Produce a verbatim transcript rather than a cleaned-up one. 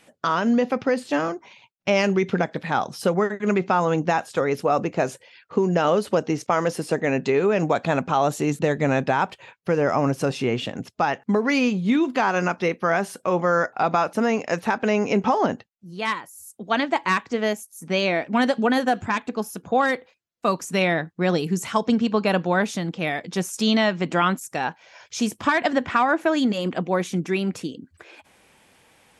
on mifepristone and reproductive health. So we're going to be following that story as well, because who knows what these pharmacists are going to do and what kind of policies they're going to adopt for their own associations. But Marie, you've got an update for us over about something that's happening in Poland. Yes. One of the activists there, one of the one of the practical support folks there, really, who's helping people get abortion care, Justyna Wydrowska. She's part of the powerfully named Abortion Dream Team.